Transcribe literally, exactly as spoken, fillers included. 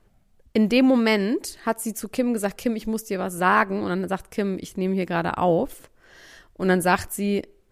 in dem Moment hat sie zu Kim gesagt, Kim, ich muss dir was sagen. Und dann sagt Kim, ich nehme hier gerade auf. Und dann sagt sie,